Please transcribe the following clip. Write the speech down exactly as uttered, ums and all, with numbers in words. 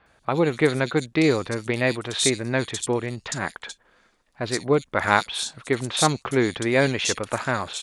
I would have given a good deal to have been able to see the notice board intact, as it would, perhaps, have given some clue to the ownership of the house.